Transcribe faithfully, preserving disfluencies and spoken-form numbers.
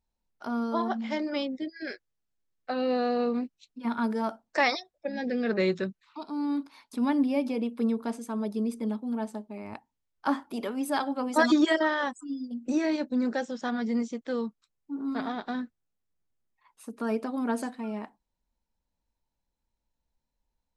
Oh, Em, Handmaiden, em, yang agak kayaknya pernah denger deh itu. Mhm, cuman dia jadi penyuka sesama jenis dan aku ngerasa kayak, "Ah, tidak bisa, aku gak bisa Oh iya, nih." iya ya penyuka sesama jenis itu. Mhm. Heeh, heeh. Setelah itu aku merasa kayak